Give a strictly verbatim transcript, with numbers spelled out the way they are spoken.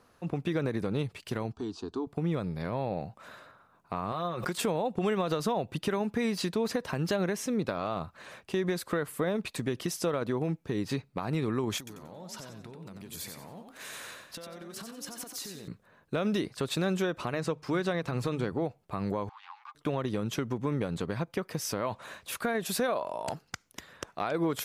봄비가 내리더니 비키라 홈페이지에도 봄이 왔네요. 아, 그쵸. 봄을 맞아서 비키라 홈페이지도 새 단장을 했습니다. 케이비에스 쿨 에프엠, 비투비의 키스 더 라디오 홈페이지 많이 놀러 오시고요. 사연도 남겨주세요. 자, 그리고 삼사사칠님. 람디, 저 지난주에 반에서 부회장에 당선되고 방과 후 연극 동아리 연출 부분 면접에 합격했어요. 축하해주세요. 아이고,